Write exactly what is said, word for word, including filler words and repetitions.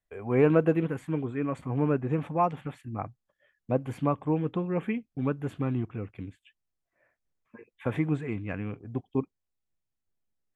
وهي المادة دي متقسمة جزئين أصلا، هما مادتين في بعض في نفس المعمل. مادة اسمها كروماتوجرافي ومادة اسمها نيوكلير كيمستري. ففي جزئين يعني الدكتور.